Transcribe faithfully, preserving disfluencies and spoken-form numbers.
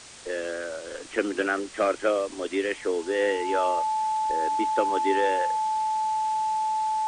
چه میدونم چهار تا مدیر شعبه یا بیست تا مدیر